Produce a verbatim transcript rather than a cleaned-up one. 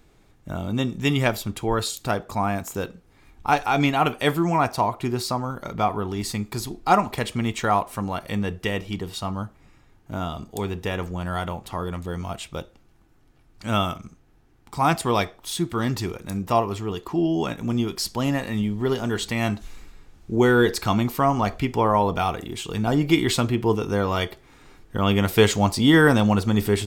Uh, and then, then you have some tourist type clients that, I, I mean, out of everyone I talked to this summer about releasing, because I don't catch many trout from like in the dead heat of summer um, or the dead of winter. I don't target them very much, but um, clients were like super into it and thought it was really cool. And when you explain it and you really understand where it's coming from, like people are all about it usually. Now you get your some people that they're like, they're only going to fish once a year and they want as many fish